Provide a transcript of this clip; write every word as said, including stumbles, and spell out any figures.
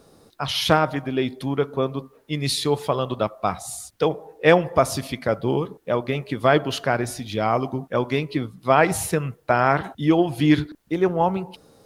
a chave de leitura quando iniciou falando da paz. Então, é um pacificador, é alguém que vai buscar esse diálogo, é alguém que vai sentar e ouvir. Ele é um homem que